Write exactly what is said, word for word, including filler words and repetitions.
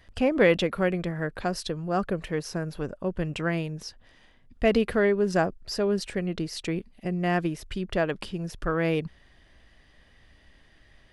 Cambridge, according to her custom, welcomed her sons with open drains. Betty Curry was up, so was Trinity Street, and navvies peeped out of King's Parade.